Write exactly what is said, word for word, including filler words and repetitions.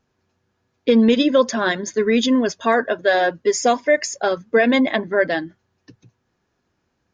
In medieval times the region was part of the bishoprics of Bremen and Verden.